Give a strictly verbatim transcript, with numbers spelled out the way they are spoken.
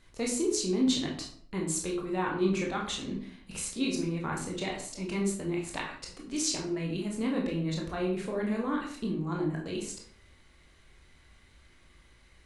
Though since you mention it, and speak without an introduction, excuse me if I suggest, against the next act, that this young lady has never been at a play before in her life, in London at least.